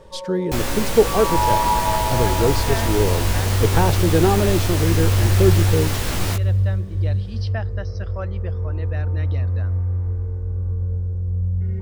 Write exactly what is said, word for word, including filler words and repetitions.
history and the principal architect of a raceless world, a pastor, denominational leader, and clergy coach. گرفتم دیگر هیچ وقت دست خالی به خانه بر نگردم.